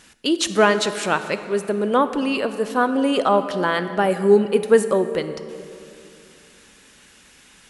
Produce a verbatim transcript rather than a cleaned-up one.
Each branch of traffic was the monopoly of the family or clan by whom it was opened.